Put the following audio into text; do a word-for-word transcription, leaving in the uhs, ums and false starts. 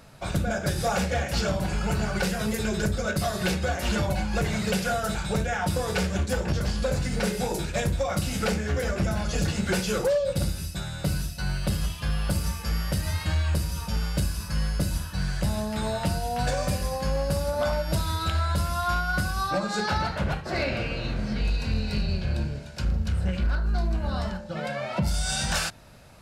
Mapping like that, y'all. When I was young, you know the good urban back, y'all. Ladies and germs, without further ado, let's keep it woo and fuck keeping it real, y'all. Just keep it chill. Once again, Say I'm the one, dog.